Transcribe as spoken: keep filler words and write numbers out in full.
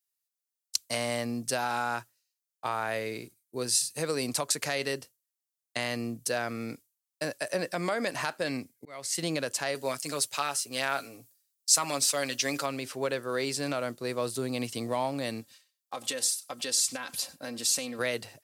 and uh, I was heavily intoxicated, and um, a, a moment happened where I was sitting at a table. I think I was passing out, and someone's thrown a drink on me for whatever reason. I don't believe I was doing anything wrong, and I've just I've just snapped and just seen red,